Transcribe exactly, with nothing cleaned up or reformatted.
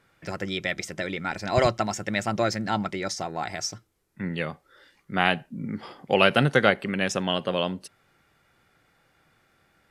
tuhat J P-pistettä ylimääräisenä odottamassa, että minä saan toisen ammatin jossain vaiheessa. Mm, joo. Mä oletan, että kaikki menee samalla tavalla, mutta